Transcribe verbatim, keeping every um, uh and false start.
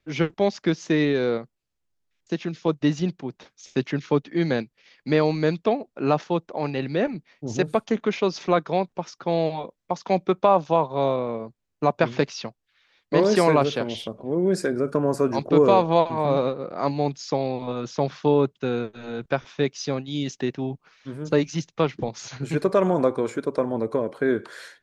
Je pense que c'est euh, c'est une faute des inputs, c'est une faute humaine. Mais en même temps, la faute en elle-même, c'est Mhm. pas quelque chose de flagrant parce qu'on parce qu'on peut pas avoir euh, la Mhm. perfection, même Oui, si on c'est la exactement cherche. ça. Oui, oui, c'est exactement ça. Du On peut coup, pas euh, avoir mhm, euh, un monde sans, euh, sans faute, euh, perfectionniste et tout. Ça mhm. n'existe pas, je pense. Je suis totalement d'accord, je suis totalement d'accord. Après,